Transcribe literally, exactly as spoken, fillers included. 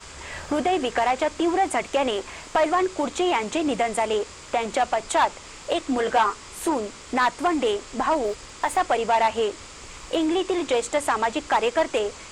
हृदयविकाराच्या तीव्र झटक्याने पैलवान कुडचे यांचे निधन झाले। त्यांच्या पश्चात एक मुलगा, सून, नातवंडे, भाऊ असा परिवार आहे। इंगळीतील ज्येष्ठ सामाजिक कार्यकर्ते